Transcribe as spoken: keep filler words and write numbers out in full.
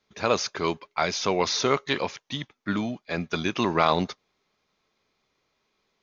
telescope I saw a circle of deep blue and the little round